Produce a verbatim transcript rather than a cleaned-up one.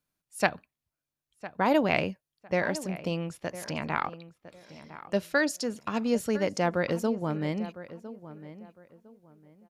So, so right away, there are some things that stand out. The first is obviously that Deborah is a woman.